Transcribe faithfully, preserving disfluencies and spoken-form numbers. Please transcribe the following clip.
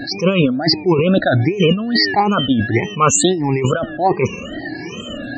estranha, mas polêmica dele não está na Bíblia, mas sim no livro apócrifo.